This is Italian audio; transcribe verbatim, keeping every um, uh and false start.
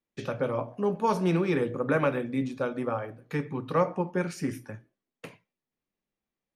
La crescita però non può sminuire il problema del digital divide, che purtroppo persiste.